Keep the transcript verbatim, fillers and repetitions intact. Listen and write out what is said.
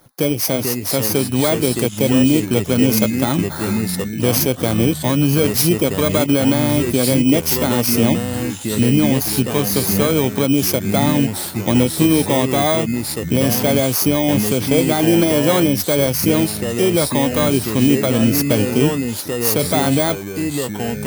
Ça, ça se doit d'être terminé le premier septembre de cette année. On nous a dit que probablement qu'il y aurait une extension, mais nous on ne suit pas sur ça. Au premier septembre, on a tous nos compteurs. L'installation se fait. Dans les maisons, l'installation et le compteur est fourni par la municipalité. Cependant,